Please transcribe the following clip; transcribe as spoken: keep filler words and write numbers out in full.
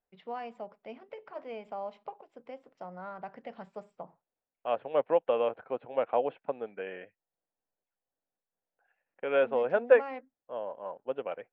좋아해서 그때 현대카드에서 슈퍼콘서트 했었잖아. 나 그때 갔었어. 아, 정말 부럽다. 나 그거 정말 가고 싶었는데. 근데 그래서 현대, 정말 어, 어, 먼저 말해.